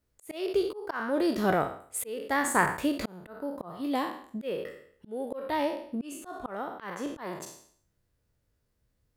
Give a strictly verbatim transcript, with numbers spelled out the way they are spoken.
ସେଇଟିକୁ କାମୁଡ଼ି ଧର। ସେ ତା ସାଥୀ ଥଣ୍ଟକୁ କହିଲା, ଦେଖ, ମୁଁ ଗୋଟାଏ ବିଷଫଳ ଆଜି ପାଇଛି।